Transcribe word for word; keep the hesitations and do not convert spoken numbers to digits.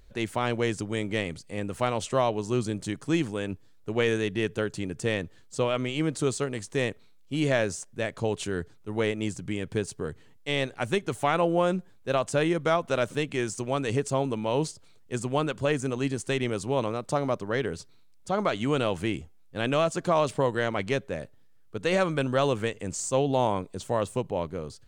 they find ways to win games. And the final straw was losing to Cleveland the way that they did thirteen to ten. So, I mean, even to a certain extent, he has that culture the way it needs to be in Pittsburgh. And I think the final one that I'll tell you about that I think is the one that hits home the most is the one that plays in Allegiant Stadium as well. And I'm not talking about the Raiders. I'm talking about U N L V. And I know that's a college program. I get that. But they haven't been relevant in so long as far as football goes.